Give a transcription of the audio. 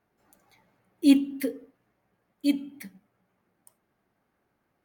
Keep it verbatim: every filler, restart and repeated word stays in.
Ith, ith.